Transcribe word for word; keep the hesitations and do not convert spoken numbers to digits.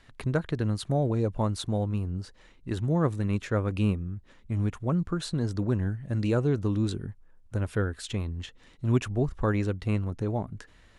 conducted in a small way upon small means, is more of the nature of a game, in which one person is the winner and the other the loser, than a fair exchange, in which both parties obtain what they want.